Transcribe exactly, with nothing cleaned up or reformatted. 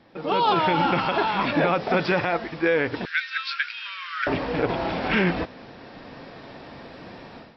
not, not such a happy day.